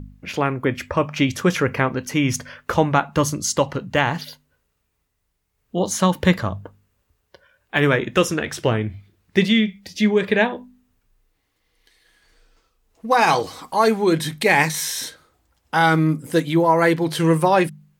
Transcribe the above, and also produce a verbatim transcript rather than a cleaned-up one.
language P U B G Twitter account that teased combat doesn't stop at death. What's self-pickup? Anyway, it doesn't explain. Did you did you work it out? Well, I would guess um, that you are able to revive